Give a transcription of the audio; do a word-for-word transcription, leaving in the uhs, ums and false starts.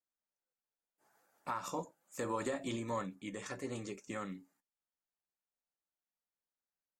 Ajo, cebolla y limón y déjate la inyección.